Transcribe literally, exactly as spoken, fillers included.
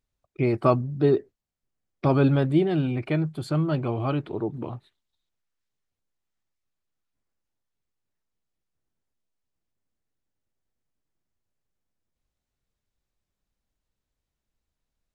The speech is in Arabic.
اوكي. طب طب المدينة اللي كانت تسمى جوهرة أوروبا.